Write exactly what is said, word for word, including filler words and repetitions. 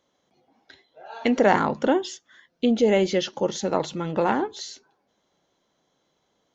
Entre altres, ingereix escorça dels manglars?